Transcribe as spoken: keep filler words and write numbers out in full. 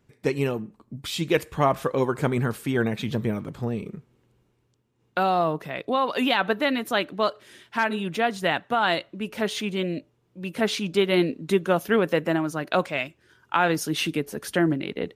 that, you know, she gets propped for overcoming her fear and actually jumping out of the plane. Oh, okay. Well, yeah, but then it's like, well, how do you judge that? But because she didn't, because she didn't do go through with it, then it was like, okay, obviously she gets exterminated.